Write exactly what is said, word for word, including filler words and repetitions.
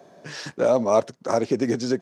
Tamam, artık harekete geçecek